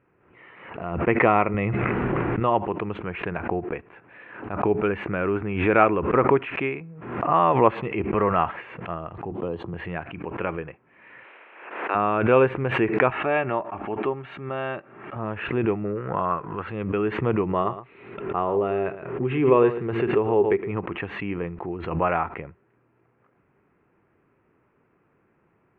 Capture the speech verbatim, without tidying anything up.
pekárny. No a potom jsme šli nakoupit. Nakoupili jsme různý žrádlo pro kočky a vlastně i pro nás. A koupili jsme si nějaký potraviny. A dali jsme si kafe, no a potom jsme šli domů a vlastně byli jsme doma, ale užívali jsme si toho pěkného počasí venku za barákem.